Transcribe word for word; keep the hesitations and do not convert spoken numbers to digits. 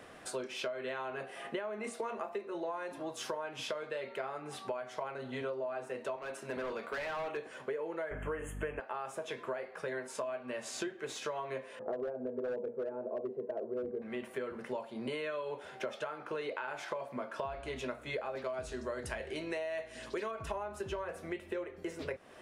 Absolute showdown. Now in this one, I think the Lions will try and show their guns by trying to utilise their dominance in the middle of the ground. We all know Brisbane are such a great clearance side and they're super strong around the middle of the ground. Obviously that really good midfield with Lachie Neale, Josh Dunkley, Ashcroft, McCluggage and a few other guys who rotate in there. We know at times the Giants midfield isn't the